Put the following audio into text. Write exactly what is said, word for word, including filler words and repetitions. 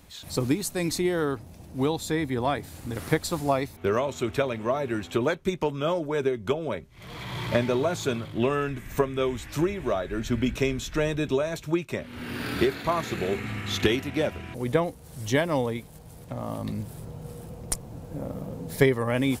So these things here will save your life. They're picks of life. They're also telling riders to let people know where they're going. And the lesson learned from those three riders who became stranded last weekend. If possible, stay together. We don't generally um, uh, favor any